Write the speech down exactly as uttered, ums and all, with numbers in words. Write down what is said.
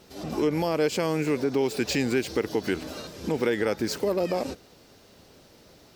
În mare, așa, în jur de două sute cincizeci per copil. Nu prea e gratis școala, dar